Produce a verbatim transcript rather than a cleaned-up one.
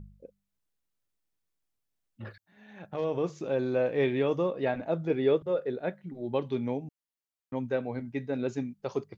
هو بُص ال الرياضة يعني قبل الرياضة الأكل وبرضه النوم، النوم ده مهم جدًا لازم تاخد